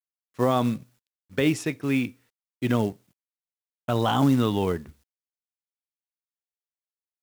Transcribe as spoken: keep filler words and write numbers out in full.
from basically, you know, allowing the Lord